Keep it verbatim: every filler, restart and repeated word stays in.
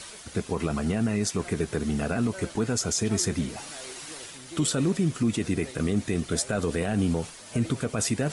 De por la mañana es lo que determinará lo que puedas hacer ese día. Tu salud influye directamente en tu estado de ánimo, en tu capacidad